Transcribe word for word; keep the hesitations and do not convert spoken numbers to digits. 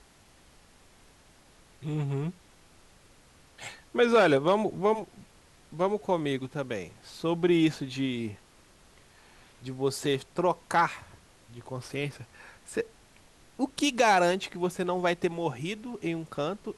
Uhum. Mas olha, vamos, vamos, vamos comigo também. Sobre isso de, de você trocar de consciência. cê- o que garante que você não vai ter morrido em um canto